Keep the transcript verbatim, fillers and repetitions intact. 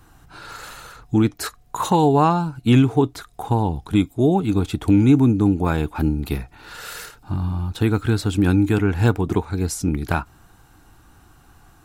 우리 특허와 일 호 특허 그리고 이것이 독립운동과의 관계 어, 저희가 그래서 좀 연결을 해보도록 하겠습니다.